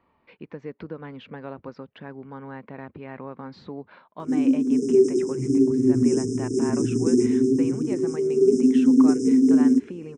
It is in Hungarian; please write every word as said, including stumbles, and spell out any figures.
Itt azért tudományos megalapozottságú manuálterápiáról van szó, amely egyébként egy holisztikus szemlélettel párosul, de én úgy érzem, hogy még mindig sokan talán fél